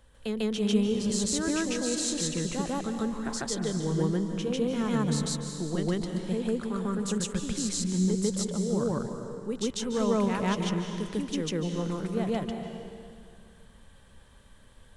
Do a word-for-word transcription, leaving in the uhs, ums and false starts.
And, and Jane is a spiritual sister to that unprecedented woman, Jane Addams, who went to the Hague Conference for Peace in the midst of war, which heroic action the future will not forget.